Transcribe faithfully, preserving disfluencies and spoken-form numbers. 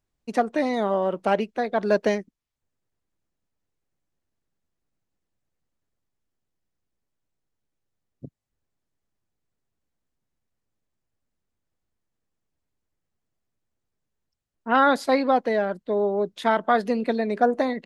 चलते हैं और तारीख तय कर लेते हैं। हाँ सही बात है यार, तो चार पांच दिन के लिए निकलते हैं।